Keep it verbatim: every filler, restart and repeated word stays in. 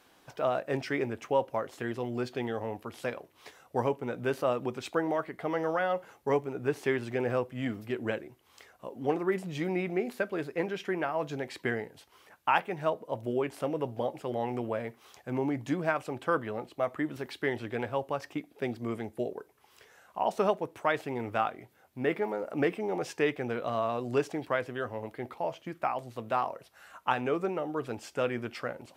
uh, entry in the twelve part series on listing your home for sale. We're hoping that this, uh, with the spring market coming around, we're hoping that this series is going to help you get ready. Uh, one of the reasons you need me simply is industry knowledge and experience. I can help avoid some of the bumps along the way, and when we do have some turbulence, my previous experience is going to help us keep things moving forward. I also help with pricing and value. Making a, making a mistake in the uh, listing price of your home can cost you thousands of dollars. I know the numbers and study the trends.